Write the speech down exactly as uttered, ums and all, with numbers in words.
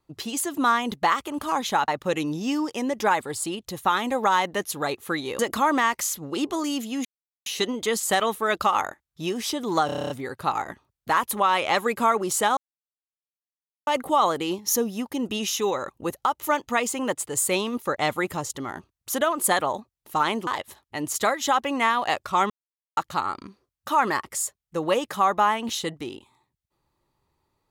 Peace of mind back in CarShop by putting you in the driver's seat to find a ride that's right for you. At CarMax, we believe you shouldn't just settle for a car. You should love your car. That's why every car we sell is quality, so you can be sure with upfront pricing that's the same for every customer. So don't settle. Find live and start shopping now at CarMax dot com. CarMax, the way car buying should be.